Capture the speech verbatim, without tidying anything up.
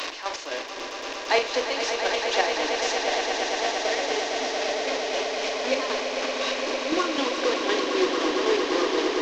Counselor, I think it's like yeah. You want to know what's going on in the world?